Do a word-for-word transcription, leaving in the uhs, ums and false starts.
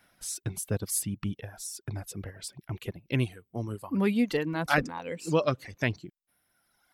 instead of C B S, and that's embarrassing. I'm kidding. Anywho, we'll move on. Well, you did, and that's I, what matters. Well, okay, thank you.